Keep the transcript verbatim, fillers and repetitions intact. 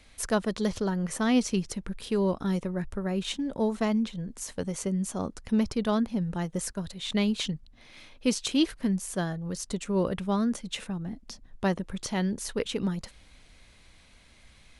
discovered little anxiety to procure either reparation or vengeance for this insult committed on him by the Scottish nation. His chief concern was to draw advantage from it, by the pretence which it might have